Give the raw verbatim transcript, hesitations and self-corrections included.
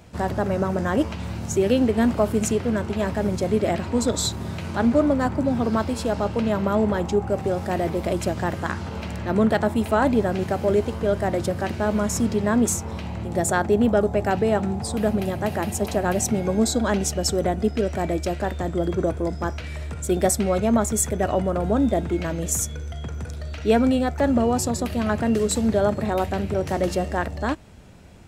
Jakarta memang menarik, seiring dengan provinsi itu nantinya akan menjadi daerah khusus. Pan pun mengaku menghormati siapapun yang mau maju ke Pilkada D K I Jakarta. Namun kata Viva, dinamika politik Pilkada Jakarta masih dinamis. Hingga saat ini baru P K B yang sudah menyatakan secara resmi mengusung Anies Baswedan di Pilkada Jakarta dua ribu dua puluh empat, sehingga semuanya masih sekedar omon-omon dan dinamis. Ia mengingatkan bahwa sosok yang akan diusung dalam perhelatan Pilkada Jakarta